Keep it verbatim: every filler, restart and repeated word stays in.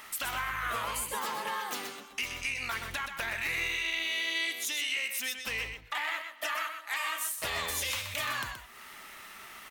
Стараюсь и иногда дарить ей цветы.